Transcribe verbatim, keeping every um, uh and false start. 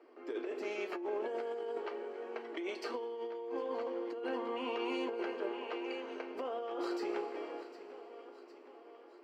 دلتی بونه بی تو داره میمیره وقتی